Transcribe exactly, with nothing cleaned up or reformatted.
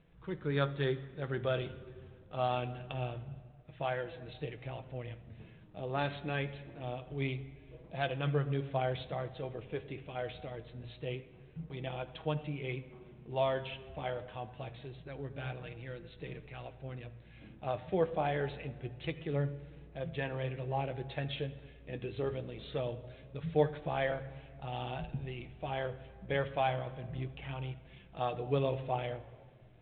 quickly update everybody on um, the fires in the state of California. Uh, last night, uh, we had a number of new fire starts, over fifty fire starts in the state. We now have twenty-eight large fire complexes that we're battling here in the state of California. Uh, four fires in particular have generated a lot of attention, and deservedly so. The Fork Fire, uh, the fire, Bear Fire up in Butte County, uh, the Willow Fire,